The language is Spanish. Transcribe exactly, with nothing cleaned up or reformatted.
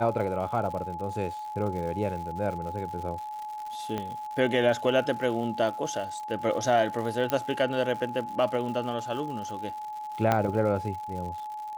otra que trabajar aparte, entonces creo que deberían entenderme, no sé qué pensamos. Sí, pero que la escuela te pregunta cosas, te pre- o sea, el profesor está explicando y de repente va preguntando a los alumnos, ¿o qué? Claro, claro, así, digamos.